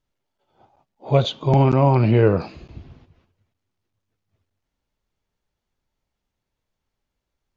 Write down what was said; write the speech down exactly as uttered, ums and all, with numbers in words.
What's going on here?